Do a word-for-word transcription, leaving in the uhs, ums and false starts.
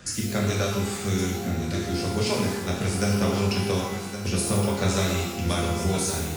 Wszystkich kandydatów tych już ogłoszonych na prezydenta łączy to, że są okazani malowłosami.